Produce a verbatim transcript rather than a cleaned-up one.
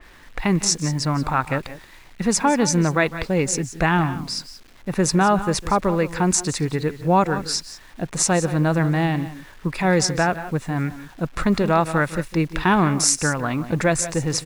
pence in his own pocket, if his heart is in the right place, it bounds. If his mouth is properly constituted, it waters at the sight of another man who carries about with him a printed offer of fifty pounds sterling addressed to his